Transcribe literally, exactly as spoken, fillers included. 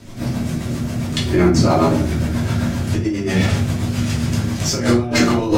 And uh, the psychological